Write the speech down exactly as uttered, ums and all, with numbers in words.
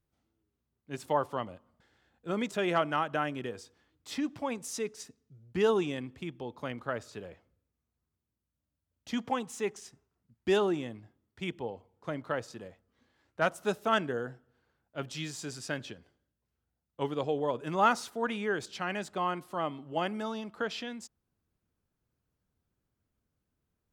It's far from it. Let me tell you how not dying it is. two point six billion people claim Christ today. two point six billion people claim Christ today. That's the thunder of Jesus' ascension over the whole world. In the last forty years, China's gone from one million Christians